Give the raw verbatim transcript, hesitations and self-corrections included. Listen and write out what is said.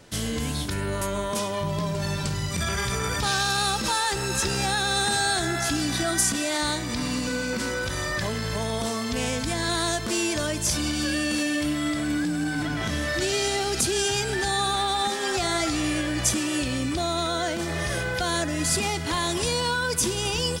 些朋友情。